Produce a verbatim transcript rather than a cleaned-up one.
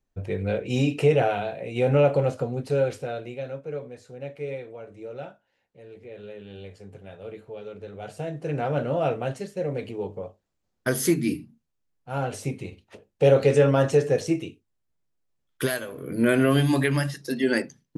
entiendo. ¿Y qué era? Yo no la conozco mucho esta liga, ¿no? Pero me suena que Guardiola, el, el, el exentrenador y jugador del Barça, entrenaba, ¿no? ¿Al Manchester o me equivoco? Al City. Ah, al City. Pero que es el Manchester City. Claro, no es lo mismo que el Manchester United.